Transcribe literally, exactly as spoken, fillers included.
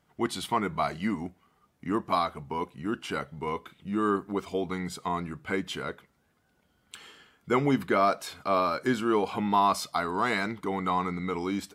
which is funded by you, your pocketbook, your checkbook, your withholdings on your paycheck. Then we've got uh, Israel, Hamas, Iran going on in the Middle East,